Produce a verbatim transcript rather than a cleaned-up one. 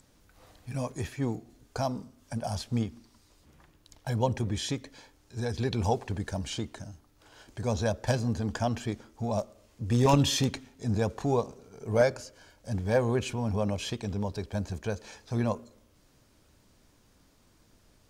You know, if you come and ask me, I want to be Sikh, there's little hope to become Sikh, huh? Because there are peasants in country who are beyond Sikh in their poor rags, and very rich women who are not Sikh in the most expensive dress. So, you know,